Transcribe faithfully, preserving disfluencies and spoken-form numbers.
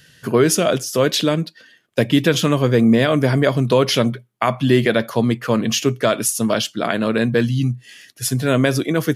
größer als Deutschland. Da geht dann schon noch ein wenig mehr. Und wir haben ja auch in Deutschland Ableger der Comic-Con. In Stuttgart ist zum Beispiel einer oder in Berlin. Das sind dann mehr so inoffizielle